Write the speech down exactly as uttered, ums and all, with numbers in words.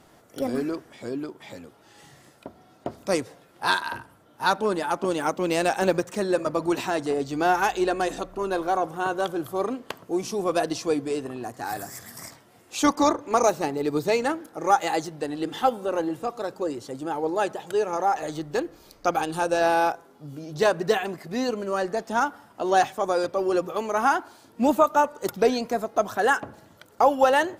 يلا. حلو حلو حلو. طيب اعطوني اعطوني اعطوني انا انا بتكلم بقول حاجه يا جماعه الى ما يحطون الغرض هذا في الفرن ونشوفه بعد شوي باذن الله تعالى. شكر مره ثانيه لبثينه الرائعه جدا اللي محضره للفقره كويس يا جماعه، والله تحضيرها رائع جدا. طبعا هذا جاء بدعم كبير من والدتها الله يحفظها ويطول بعمرها. مو فقط تبين كيف الطبخه، لا اولا